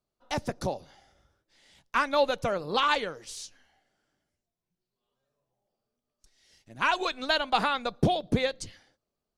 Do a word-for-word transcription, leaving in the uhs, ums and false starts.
ethical. I know that they're liars. And I wouldn't let them behind the pulpit